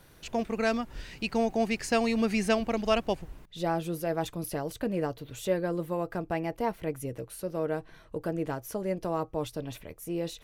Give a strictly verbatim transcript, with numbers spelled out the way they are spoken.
Com um programa e com a convicção e uma visão para mudar a povo. Já José Vasconcelos, candidato do Chega, levou a campanha até à freguesia da Coçadora. O candidato salientou a aposta nas freguesias